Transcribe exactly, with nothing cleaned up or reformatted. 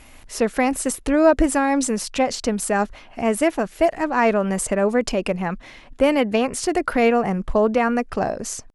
Sir Francis threw up his arms and stretched himself as if a fit of idleness had overtaken him, then advanced to the cradle and pulled down the clothes.